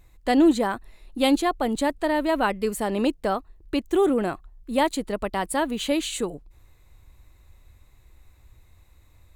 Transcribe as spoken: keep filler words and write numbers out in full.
तनुजा यांच्या पंचाहत्तराव्या वाढदिवसानिमित्त पितृऋण या चित्रपटाचा विशेष शो